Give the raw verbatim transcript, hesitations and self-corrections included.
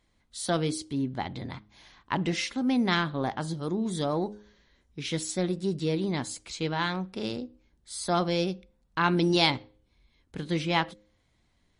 co vyspívá dne. A došlo mi náhle a s hrůzou, že se lidi dělí na skřivánky, sovy a mě, protože já